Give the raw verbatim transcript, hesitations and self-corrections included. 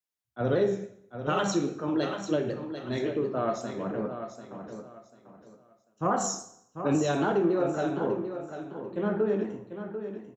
Otherwise, thoughts will come like flood, negative thoughts and whatever. Thoughts, when they are not in your control, you cannot do anything. Cannot do anything.